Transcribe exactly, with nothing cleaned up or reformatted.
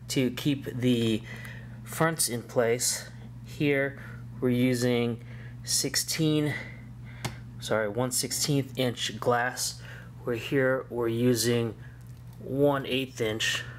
To keep the fronts in place, here we're using sixteen, sorry, one sixteenth inch glass, where here we're using one eighth inch